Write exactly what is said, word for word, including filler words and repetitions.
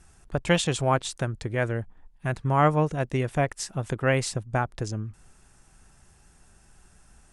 Patricius watched them together, and marveled at the effects of the grace of baptism.